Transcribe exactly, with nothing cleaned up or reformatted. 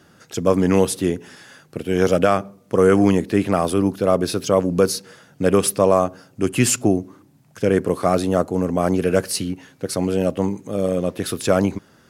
třeba v minulosti, protože řada projevů některých názorů, která by se třeba vůbec nedostala do tisku, který prochází nějakou normální redakcí, tak samozřejmě na, tom, na těch sociálních